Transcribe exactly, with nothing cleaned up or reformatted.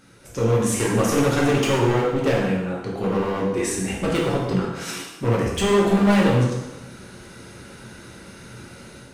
と思うんですけど、まあ、それが完全に競合みたいなようなところですね。まあ、結構ホットなもので、ちょうどこの前の